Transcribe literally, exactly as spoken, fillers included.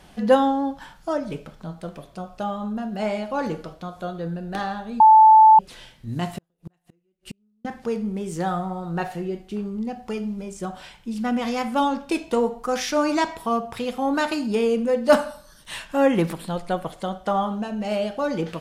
Dans, oh les portantins, portantins, ma mère, oh les portantins de ma mari. Ma feuille, ma feuille est une apouée de maison, ma feuille est une apouée de maison. Il m'a marié avant le této, cochon et la propre iront marier me donne. Oh les portantins, portantins, ma mère, oh les portantins.